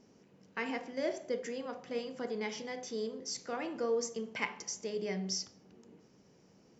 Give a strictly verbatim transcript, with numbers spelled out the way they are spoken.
I have lived the dream of playing for the national team scoring goals in packed stadiums